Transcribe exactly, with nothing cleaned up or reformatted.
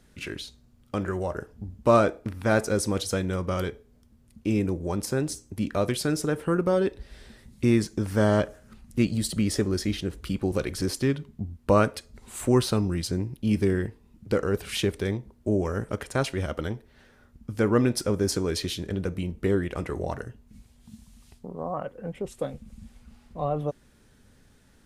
creatures underwater, but that's as much as I know about it in one sense. The other sense that I've heard about it is that it used to be a civilization of people that existed, but for some reason, either the earth shifting or a catastrophe happening, the remnants of this civilization ended up being buried underwater. Right, interesting. I've